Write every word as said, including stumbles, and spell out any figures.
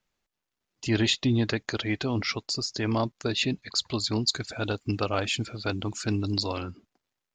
Die Richtlinie deckt Geräte und Schutzsysteme ab, welche in explosionsgefährdeten Bereichen Verwendung finden sollen.